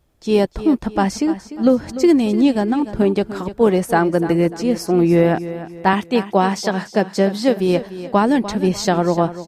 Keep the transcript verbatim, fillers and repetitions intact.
Jie Tong Tabashik Lu Chigni Niga Nang Tunja Kakpuri Samgandiga Jie Song Yue, Darti Gua Shag Gab Jabjivi, Gualun Chavi Shagro,